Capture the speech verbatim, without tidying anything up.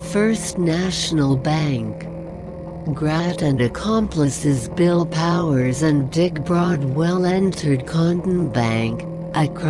First National Bank. Gratt and accomplices Bill Powers and Dick Broadwell entered Condon Bank, a